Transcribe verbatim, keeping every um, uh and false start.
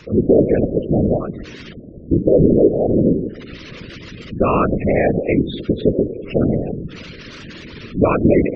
before Genesis one one, before the Lord, God had a specific plan. God made